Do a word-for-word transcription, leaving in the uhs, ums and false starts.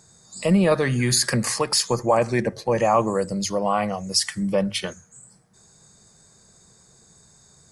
Any other use conflicts with widely deployed algorithms relying on this convention.